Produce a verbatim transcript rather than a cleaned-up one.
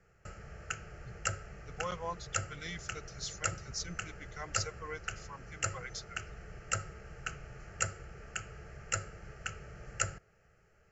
The boy wanted to believe that his friend had simply become separated from him by accident.